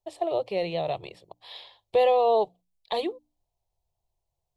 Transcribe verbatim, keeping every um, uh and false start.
Es algo que haría ahora mismo. Pero hay un